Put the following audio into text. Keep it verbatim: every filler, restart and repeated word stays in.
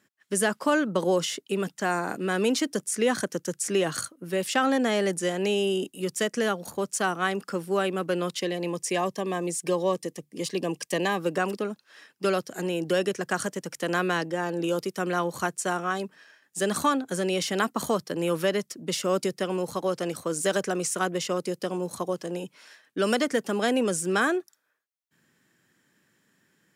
וזה הכל בראש. אם אתה מאמין שתצליח, אתה תצליח, ואפשר לנהל את זה. אני יוצאת לארוחות צהריים קבוע עם הבנות שלי, אני מוציאה אותה מהמסגרות, את, יש לי גם קטנה וגם גדול, גדולות, אני דואגת לקחת את הקטנה מהגן, להיות איתם לארוחת צהריים, זה נכון, אז אני ישנה פחות, אני עובדת בשעות יותר מאוחרות, אני חוזרת למשרד בשעות יותר מאוחרות, אני לומדת לתמרן עם הזמן,